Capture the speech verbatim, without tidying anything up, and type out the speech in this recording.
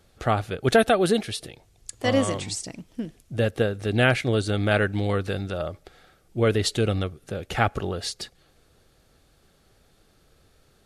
profit, which I thought was interesting. That um, is interesting. Hmm. That the, the nationalism mattered more than the where they stood on the, the capitalist